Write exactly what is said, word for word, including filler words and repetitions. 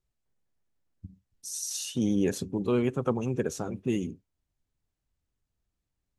Sí, ese punto de vista está muy interesante y